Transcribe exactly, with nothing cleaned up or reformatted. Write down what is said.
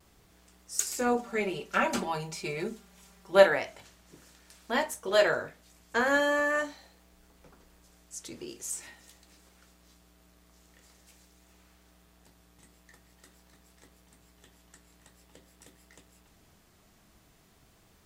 So pretty. I'm going to glitter it. Let's glitter. Uh, let's do these.